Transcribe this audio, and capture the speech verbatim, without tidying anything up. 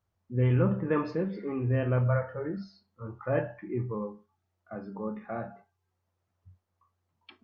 They locked themselves in their laboratories and tried to evolve as God had.